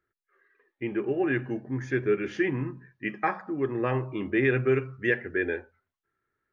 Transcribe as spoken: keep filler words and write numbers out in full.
Yn de oaljekoeken sitte resinen dy't acht oeren lang yn Bearenburg wjekke binne.